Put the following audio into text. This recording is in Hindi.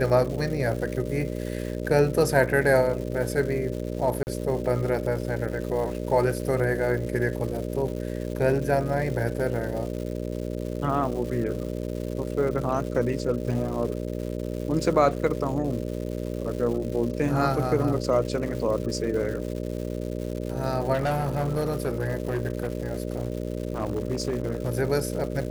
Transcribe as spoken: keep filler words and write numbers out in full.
दिमाग में नहीं आता, क्योंकि कल तो सैटरडे और वैसे भी ऑफिस तो बंद रहता है सैटरडे को, और कॉलेज तो रहेगा इनके लिए खुला, तो कल जाना ही बेहतर रहेगा। हाँ वो भी है, तो फिर हाँ कल ही चलते हैं, और उनसे बात करता हूँ, अगर वो बोलते हैं हाँ हाँ तो हाँ फिर हम हाँ लोग साथ चलेंगे तो और भी सही रहेगा। हाँ, वरना हम दोनों चल देंगे, कोई दिक्कत नहीं है उसका। हाँ वो भी सही रहेगा। मुझे बस अपने